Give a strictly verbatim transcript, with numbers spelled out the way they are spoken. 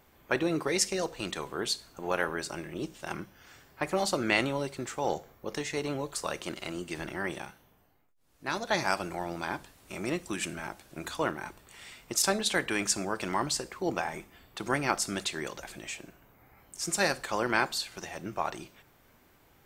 By doing grayscale paintovers of whatever is underneath them, I can also manually control what the shading looks like in any given area. Now that I have a normal map, ambient occlusion map, and color map, it's time to start doing some work in Marmoset Toolbag to bring out some material definition. Since I have color maps for the head and body,